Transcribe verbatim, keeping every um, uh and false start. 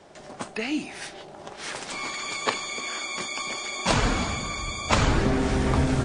Dave.